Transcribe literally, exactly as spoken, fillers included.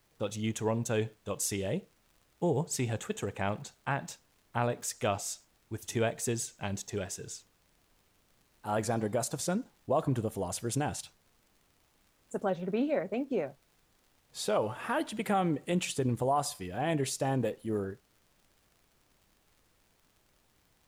dot u toronto dot c a or see her Twitter account at alexgus with two X's and two S's. Alexandra Gustafson, welcome to the Philosopher's Nest. It's a pleasure to be here. Thank you. So, how did you become interested in philosophy? I understand that you were